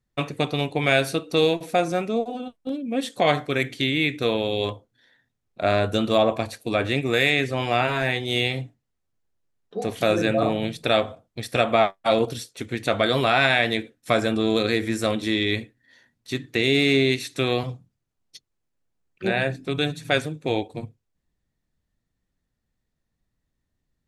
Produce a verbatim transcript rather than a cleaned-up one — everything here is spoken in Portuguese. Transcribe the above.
enquanto eu não começo, eu tô fazendo meus corre por aqui, tô ah, dando aula particular de inglês online, Pô, tô que fazendo legal. uns, tra uns traba outros tipos de trabalho online, fazendo revisão de, de texto, Pô, né? Tudo a gente faz um pouco.